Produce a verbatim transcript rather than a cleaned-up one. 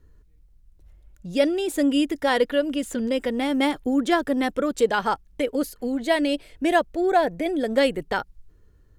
यन्नी संगीत कार्यक्रम गी सुनने कन्नै में ऊर्जा कन्नै भरोचे दा हा ते उस ऊर्जा ने मेरा पूरा दिन लंघाई दित्ता।